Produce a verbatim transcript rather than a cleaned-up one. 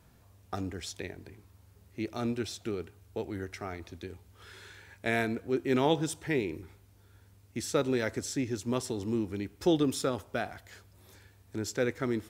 understanding. He understood what we were trying to do. And in all his pain, he suddenly, I could see his muscles move, and he pulled himself back. And instead of coming